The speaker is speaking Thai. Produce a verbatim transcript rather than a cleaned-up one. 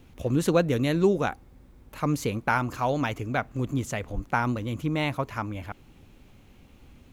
ผมรู้สึกว่าเดี๋ยวนี้ลูกอ่ะทำเสียงตามเขาหมายถึงแบบหงุดหงิดใส่ผมตามเหมือนอย่างที่แม่เขาทำไงครับ